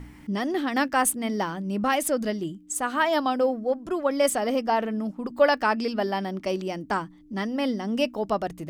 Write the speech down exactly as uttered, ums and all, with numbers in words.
ನನ್ ಹಣಕಾಸನ್ನೆಲ್ಲ ನಿಭಾಯ್ಸೋದ್ರಲ್ಲಿ ಸಹಾಯ ಮಾಡೋ ಒಬ್ರು ಒಳ್ಳೆ ಸಲಹೆಗಾರರನ್ನು ಹುಡುಕೋಕ್ ಆಗ್ಲಿಲ್ವಲ ನನ್ಕೈಲಿ ಅಂತ ನನ್ಮೇಲ್ ನಂಗೇ ಕೋಪ ಬರ್ತಿದೆ.